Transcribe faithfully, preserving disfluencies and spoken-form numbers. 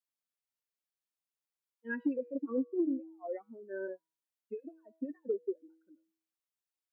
那是一个非常重要，然后呢，绝大绝大多数人吧，可能